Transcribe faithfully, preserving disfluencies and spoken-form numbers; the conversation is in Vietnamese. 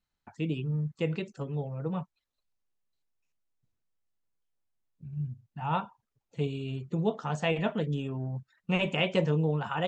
thủy điện trên cái thượng nguồn rồi đúng không? Ừ. Đó thì Trung Quốc họ xây rất là nhiều, ngay cả trên thượng nguồn là họ đã